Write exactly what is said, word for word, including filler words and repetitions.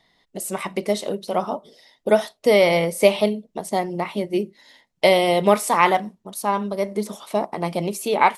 بس ما حبيتهاش قوي بصراحة. رحت آه، ساحل مثلا الناحية دي. آه، مرسى علم مرسى علم بجد تحفة. انا كان نفسي عارفة